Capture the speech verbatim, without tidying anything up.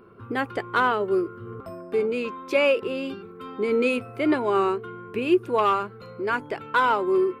not the awu, beneath J E, Nini Thinawa, Bithwa, not the awu.